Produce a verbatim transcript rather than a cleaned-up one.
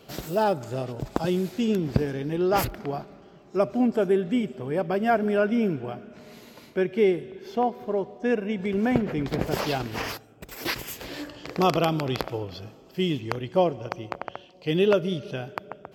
Lazzaro, a intingere nell'acqua la punta del dito e a bagnarmi la lingua, perché soffro terribilmente in questa fiamma. Ma Abramo rispose: figlio, ricordati che nella vita